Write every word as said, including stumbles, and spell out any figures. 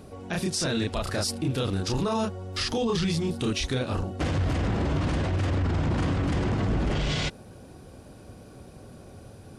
Официальный подкаст интернет-журнала школа жизни точка ру.